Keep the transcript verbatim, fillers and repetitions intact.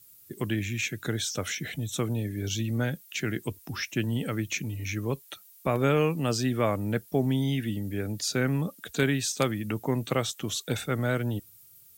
od Ježíše Krista všichni, co v něj věříme, čili odpuštění a věčný život, Pavel nazývá nepomíjivým věncem, který staví do kontrastu s efemérní